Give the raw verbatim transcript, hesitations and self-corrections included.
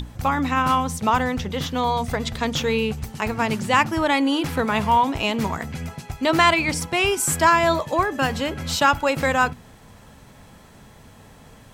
Farmhouse, modern, traditional, French country. I can find exactly what I need for my home and more. No matter your space, style, or budget, shop Wayfair dot com.